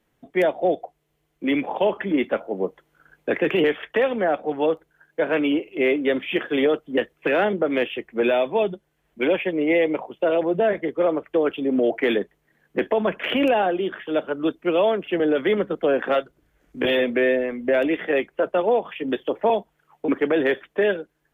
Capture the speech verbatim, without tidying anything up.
פי החוק, למחוק לי את החובות, לתת לי הפטר מהחובות, ככה אני ימשיך להיות יצרן במשק ולעבוד, ולא שאני אהיה מחוסר עבודה, כי כל המשכורת שלי מורכלת. ופה מתחיל ההליך של החדלות פירעון, שמלווים את אותו אחד ב- ב- בהליך קצת ארוך, שבסופו הוא מקבל הפטר